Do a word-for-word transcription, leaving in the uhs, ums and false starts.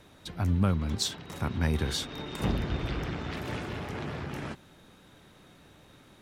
and moments that made us.